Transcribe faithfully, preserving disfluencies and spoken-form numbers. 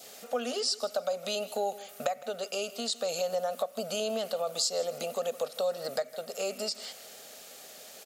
Police, kota by binko back to the eighties, pa hende nan ko epidemia, então abisele binko reportori de back to the eighties.